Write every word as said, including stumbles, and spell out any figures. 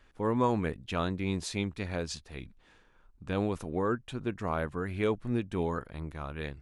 For a moment, John Dean seemed to hesitate. Then, with a word to the driver, he opened the door and got in.